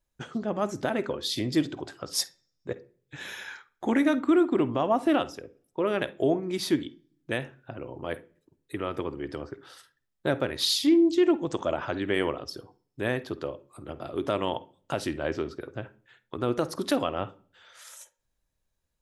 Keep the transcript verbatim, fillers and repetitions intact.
自分がまず誰かを信じるってことなんですよ。で、これがぐるぐる回せなんですよ。これがね、恩義主義。ね。あの、まあ、いろんなところでも言ってますけど、やっぱりね、信じることから始めようなんですよ。ね。ちょっと、なんか歌の歌詞になりそうですけどね。こんな歌作っちゃおうかな。